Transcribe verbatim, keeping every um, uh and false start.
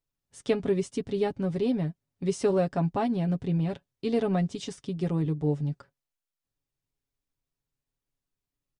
С кем провести приятно время, веселая компания, например, или романтический герой-любовник.